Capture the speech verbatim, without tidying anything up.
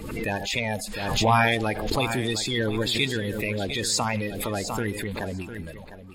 that chance. Why like play through this year, risk injury, anything? Like just sign it for like thirty-three and kind of meet in the middle.